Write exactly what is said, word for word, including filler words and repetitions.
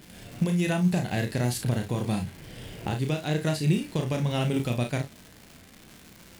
menyiramkan air keras kepada korban. Akibat air keras ini, korban mengalami luka bakar